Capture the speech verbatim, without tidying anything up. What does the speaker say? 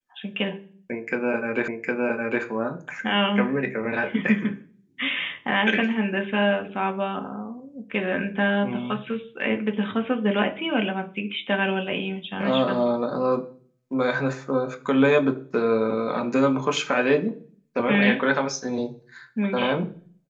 عشان كده عشان كده رخم كده رخمة. اه كملي كملي عادي. انا عارفة الهندسة صعبة وكده. انت مم. تخصص بتتخصص دلوقتي ولا ما بتيجي تشتغل ولا ايه؟ مش انا مش اه فاهمة. اه لا انا ما احنا في, في الكلية بت آه، عندنا بنخش في اعدادي. تمام، هي امم. الكلية خمس سنين. ماشي. تمام.